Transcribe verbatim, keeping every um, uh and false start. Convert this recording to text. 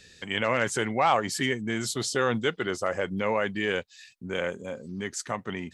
You know, and I said, wow, you see, this was serendipitous. I had no idea that uh, Nick's company